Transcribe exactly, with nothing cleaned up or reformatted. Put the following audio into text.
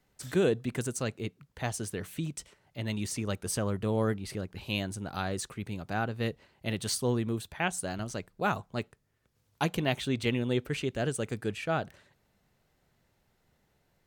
it's good because it's like it passes their feet, and then you see like the cellar door, and you see like the hands and the eyes creeping up out of it, and it just slowly moves past that. And I was like, wow, like I can actually genuinely appreciate that as like a good shot.